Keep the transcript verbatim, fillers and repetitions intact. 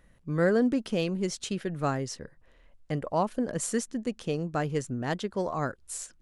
Merlin became his chief advisor and often assisted the king by his magical arts.